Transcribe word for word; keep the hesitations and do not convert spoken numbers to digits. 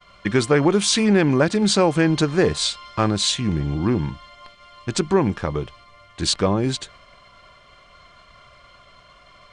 because they would have seen him let himself into this unassuming room. It's a broom cupboard, disguised